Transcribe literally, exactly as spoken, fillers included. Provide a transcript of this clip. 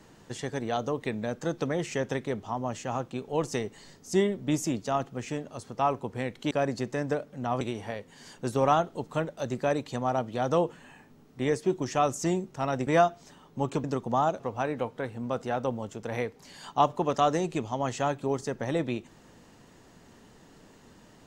चंद्रशेखर यादव के नेतृत्व में क्षेत्र के भामाशाह की ओर से सीबीसी जांच मशीन अस्पताल को भेंट की। अधिकारी जितेंद्र नावरी गई है। इस दौरान उपखंड अधिकारी खेमाराम यादव, डीएसपी कुशाल सिंह, थानाधिकारी मुख्य इंद्र कुमार, प्रभारी डॉक्टर हिम्मत यादव मौजूद रहे। आपको बता दें कि भामाशाह की ओर से पहले भी